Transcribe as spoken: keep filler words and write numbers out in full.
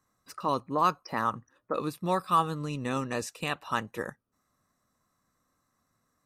was called Logtown, but was more commonly known as Camp Hunter.